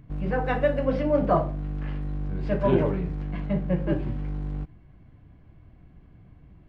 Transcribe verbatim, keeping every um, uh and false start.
Quizá o cartel de Musimunto se pongo.